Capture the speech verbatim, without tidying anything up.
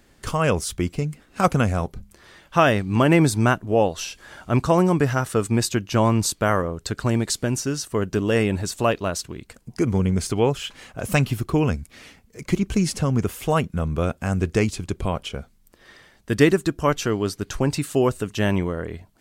Kyle speaking. How can I help? Hi, my name is Matt Walsh. I'm calling on behalf of Mister John Sparrow to claim expenses for a delay in his flight last week. Good morning, Mister Walsh. Uh, thank you for calling. Could you please tell me the flight number and the date of departure? The date of departure was the twenty-fourth of January.